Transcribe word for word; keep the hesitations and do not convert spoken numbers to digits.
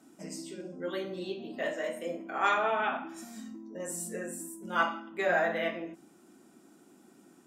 It's to really need, because I think, ah, this is not good, and